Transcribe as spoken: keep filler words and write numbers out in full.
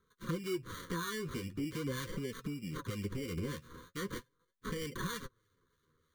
one hundred thousand international students come to Canada. That's fantastic.